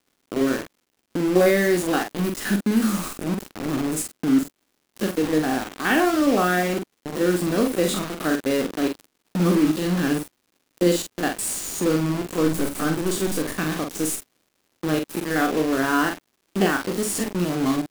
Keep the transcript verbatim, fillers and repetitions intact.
Or where is what? I don't know. To figure that out. I don't know why there's no fish on the carpet. Like, Norwegian has fish that swim towards the front of the ship, so it kind of helps us, like, figure out where we're at. Yeah, it just took me a long